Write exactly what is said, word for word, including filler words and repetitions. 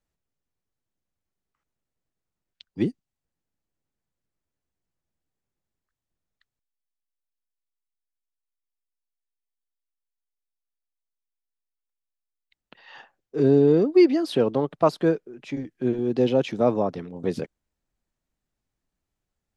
Oui, Euh, oui, bien sûr. Donc, parce que tu, euh, déjà, tu vas avoir des mauvaises